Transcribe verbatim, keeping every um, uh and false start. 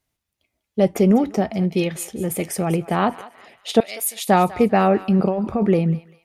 La tenuta enviers la sexualitad sto esser stau pli baul in grond problem.